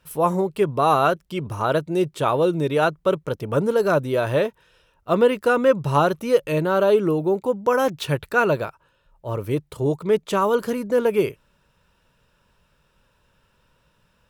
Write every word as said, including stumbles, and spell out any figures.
अफवाहों के बाद कि भारत ने चावल निर्यात पर प्रतिबंध लगा दिया है, अमेरिका में भारतीय एन आर आई लोगों को बड़ा झटका लगा और वे थोक में चावल खरीदने लगे।